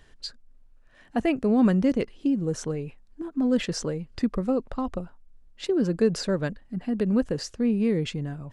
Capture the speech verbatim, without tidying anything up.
I think the woman did it heedlessly, not maliciously, to provoke Papa. She was a good servant, and had been with us three years, you know.